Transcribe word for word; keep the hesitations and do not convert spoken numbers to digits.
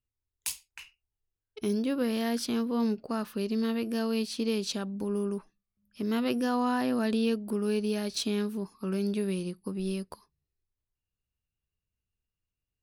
Enjuba eya kyenvu omukwafu eri mabega w'ekire ekya bbululu. Emabega waayo waliyo eggulu erya kyenvu olw'enjuba erikubyeko.